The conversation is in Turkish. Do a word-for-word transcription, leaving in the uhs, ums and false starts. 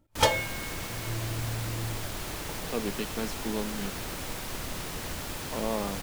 Tabii pekmez kullanılmıyor. Aa.